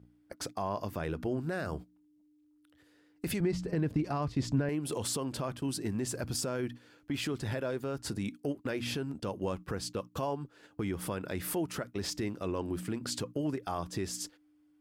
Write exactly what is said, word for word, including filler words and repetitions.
are available now. If you missed any of the artist names or song titles in this episode, be sure to head over to the alt nation dot wordpress dot com where you'll find a full track listing along with links to all the artists